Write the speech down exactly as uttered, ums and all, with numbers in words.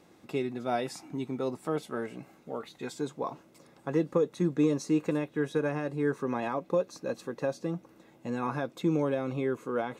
device, you can build the first version. Works just as well. I did put two B N C connectors that I had here for my outputs. That's for testing. And then I'll have two more down here for actual